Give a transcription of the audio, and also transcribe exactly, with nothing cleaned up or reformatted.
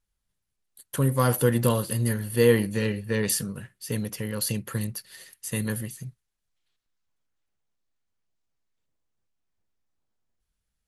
twenty-five, thirty dollars and they're very, very, very similar. Same material, same print, same everything.